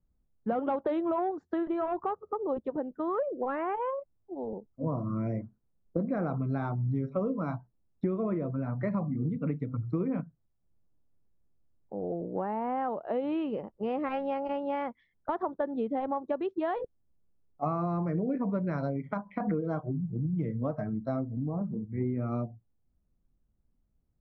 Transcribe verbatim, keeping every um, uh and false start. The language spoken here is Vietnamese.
Lần đầu tiên luôn studio có có người chụp hình cưới. Wow. Đúng rồi, tính ra là mình làm nhiều thứ mà chưa có bao giờ mình làm cái thông dụng nhất là đi chụp hình cưới ha. Ồ, wow, ý nghe hay nha, nghe nha. Có thông tin gì thêm không cho biết với? Ờ, mày muốn biết thông tin nào? Tại vì khách khách đưa ra cũng cũng nhiều quá, tại vì tao cũng mới vừa đi ờ,